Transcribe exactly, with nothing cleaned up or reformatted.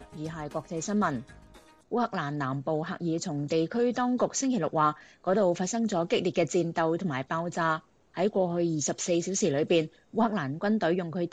以下係國際新聞。烏克蘭南部赫爾松地區當局星期六話，嗰度發生咗激烈嘅戰鬥同埋爆炸。喺過去二十四小時裏邊，烏克蘭軍隊用佢